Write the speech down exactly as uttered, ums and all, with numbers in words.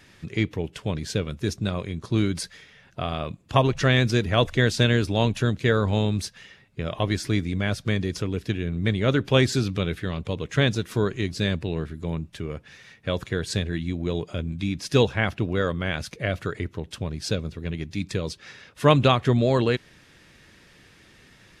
April twenty-seventh. This now includes uh, public transit, healthcare centers, long-term care homes. You know, obviously, the mask mandates are lifted in many other places, but if you're on public transit, for example, or if you're going to a healthcare center, you will indeed still have to wear a mask after April twenty-seventh. We're going to get details from Doctor Moore later.